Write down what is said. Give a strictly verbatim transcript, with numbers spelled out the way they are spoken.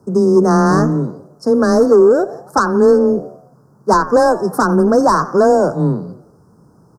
ดีนะใช่ไหมหรือฝั่งนึงอยากเลิกอีกฝั่งนึงไม่อยากเลิก